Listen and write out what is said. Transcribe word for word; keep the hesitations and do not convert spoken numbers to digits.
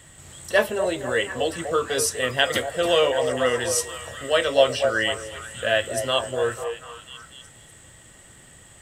Definitely great, multi-purpose, and having a pillow on the road is quite a luxury that is not worth